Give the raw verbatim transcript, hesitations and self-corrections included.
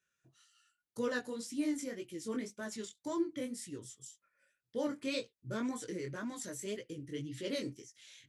con la conciencia de que son espacios contenciosos, porque vamos, eh, vamos a ser entre diferentes.